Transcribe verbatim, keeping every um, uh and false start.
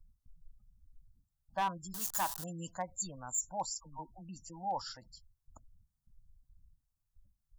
Там деликатный никотин, способ убить лошадь.